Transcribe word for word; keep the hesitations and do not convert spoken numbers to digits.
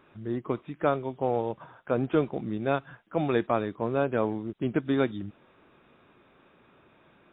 美國之間嗰個緊張局面啦，今個禮拜嚟講咧就變得比較嚴。